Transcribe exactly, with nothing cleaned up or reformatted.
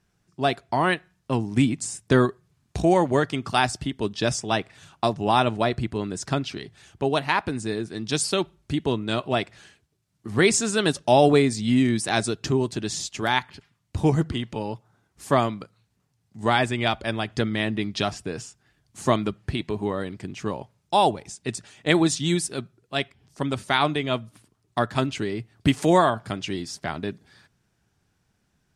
like aren't elites. They're poor working class people, just like a lot of white people in this country. But what happens is, and just so people know, like racism is always used as a tool to distract poor people from rising up and like demanding justice from the people who are in control. Always. It's it was used uh, like from the founding of our country, before our country is founded.